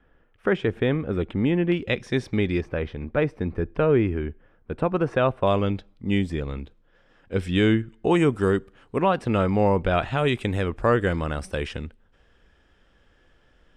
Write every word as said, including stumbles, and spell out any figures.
Fresh F M is a community access media station based in Te Tauihu, the top of the South Island, New Zealand. If you or your group would like to know more about how you can have a program on our station,